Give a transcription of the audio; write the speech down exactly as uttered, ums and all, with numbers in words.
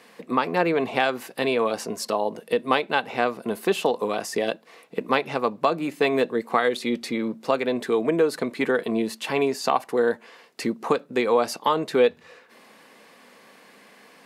It might not even have any O S installed. It might not have an official O S yet. It might have a buggy thing that requires you to plug it into a Windows computer and use Chinese software to put the O S onto it.